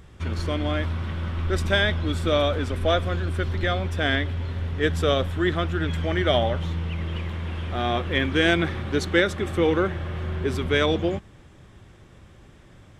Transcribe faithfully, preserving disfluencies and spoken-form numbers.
In the sunlight. This tank was uh, is a five hundred fifty gallon tank. It's uh, three hundred twenty dollars. Uh, and then this basket filter is available.